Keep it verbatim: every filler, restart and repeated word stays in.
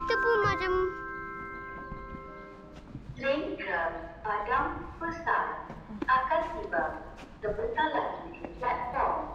Tepuk macam train Grand Padang Besar akan tiba sebentar lagi di platform.